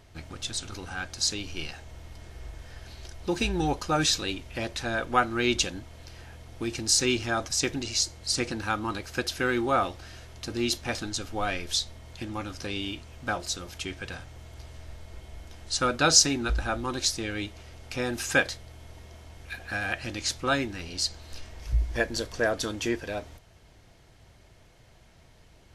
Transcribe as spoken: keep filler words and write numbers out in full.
which is a little hard to see here. Looking more closely at uh, one region, we can see how the seventy-second harmonic fits very well to these patterns of waves in one of the belts of Jupiter. So it does seem that the harmonics theory can fit uh, and explain these patterns of clouds on Jupiter